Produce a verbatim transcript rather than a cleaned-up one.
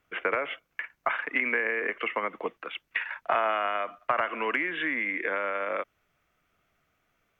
αριστεράς είναι εκτός πραγματικότητας. Α, παραγνωρίζει α,